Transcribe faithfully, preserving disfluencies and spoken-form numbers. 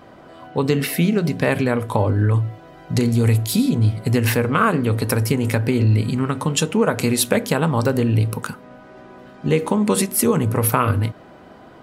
o del filo di perle al collo, degli orecchini e del fermaglio che trattiene i capelli in un'acconciatura che rispecchia la moda dell'epoca. Le composizioni profane